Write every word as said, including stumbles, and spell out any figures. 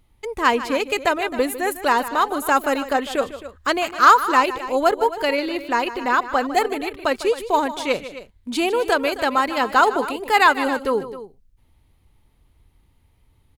થાય છે કે તમે બિઝનેસ ક્લાસમાં મુસાફરી કરશો અને આ ફ્લાઇટ ઓવરબુક કરેલી ફ્લાઇટના પંદર મિનિટ પછી જ પહોંચશે, જેનું તમે તમારી અગાઉ બુકિંગ કરાવ્યું હતું.